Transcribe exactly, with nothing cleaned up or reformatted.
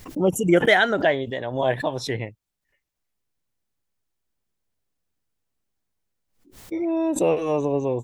お前次予定あんのかいみたいな思われるかもしれへん。うん、そうそうそうそう